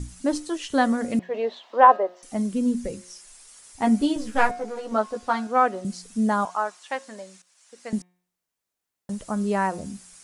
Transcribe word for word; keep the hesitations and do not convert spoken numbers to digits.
Mister Schlemmer introduced rabbits and guinea pigs, and these rapidly multiplying rodents now are threatening to conservation on the island.